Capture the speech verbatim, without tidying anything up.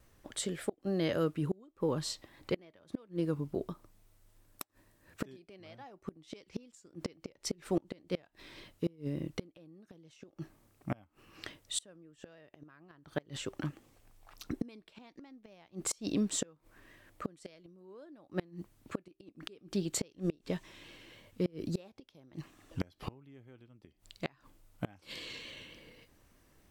Og telefonen er oppe i hovedet på os. Den er der også, når den ligger på bordet. Fordi det, den er der jo potentielt hele tiden, den der telefon, den der, øh, den anden relation. Ja. Som jo så er mange andre relationer. Men kan man være intim så på en særlig måde, når man på det gennem digitale medier? Øh, ja, det kan man. Lad os prøve lige at høre lidt om det. Ja. ja.